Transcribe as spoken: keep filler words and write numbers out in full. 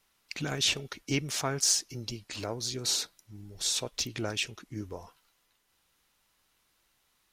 Gleichung ebenfalls in die Clausius-Mossotti-Gleichung über.